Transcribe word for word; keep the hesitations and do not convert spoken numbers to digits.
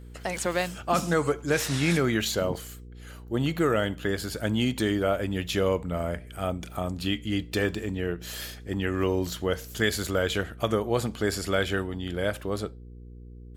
Thanks, Robin. Oh, no, but listen, you know yourself. When you go around places and you do that in your job now, and and you, you did in your in your roles with Places Leisure, although it wasn't Places Leisure when you left, was it?